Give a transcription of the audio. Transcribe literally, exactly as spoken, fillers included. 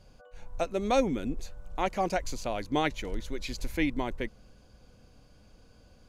At the moment, I can't exercise my choice, which is to feed my pig.